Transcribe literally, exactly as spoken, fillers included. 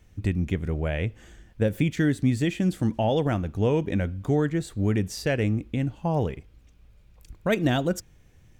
didn't give it away, that features musicians from all around the globe in a gorgeous wooded setting in Hawley. Right now, let's